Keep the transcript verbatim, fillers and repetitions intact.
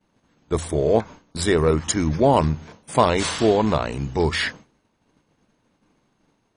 The four zero two one five four nine Bush.